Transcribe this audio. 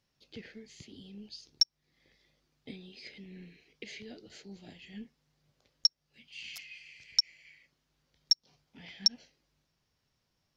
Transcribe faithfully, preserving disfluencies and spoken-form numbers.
different themes, and you can, if you got the full version, which I have,